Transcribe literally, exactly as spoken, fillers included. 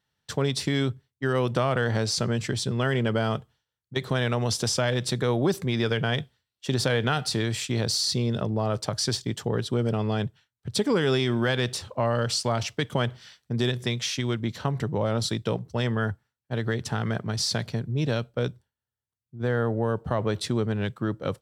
twenty-two-year-old daughter has some interest in learning about Bitcoin and almost decided to go with me the other night. She decided not to. She has seen a lot of toxicity towards women online, particularly Reddit r slash Bitcoin, and didn't think she would be comfortable. I honestly don't blame her. I had a great time at my second meetup, but there were probably two women in a group of